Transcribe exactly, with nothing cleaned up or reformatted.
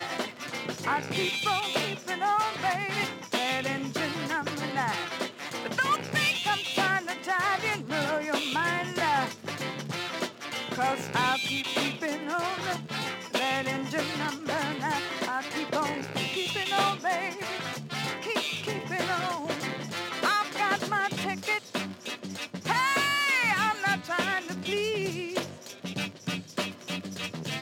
I keep on keeping on, baby, that engine number nine. But don't think I'm trying to drive you, know your mind now. Cause I'll keep keeping on, that engine number nine. I'll keep on keeping on, baby, keep keeping on. I've got my ticket. Hey, I'm not trying to please.